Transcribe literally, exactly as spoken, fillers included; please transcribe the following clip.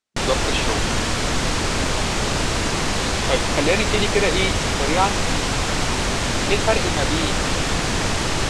ضغط الشغل. طيب خلينا نبتدي كده ايه سريعا. ايه الفرق ما بين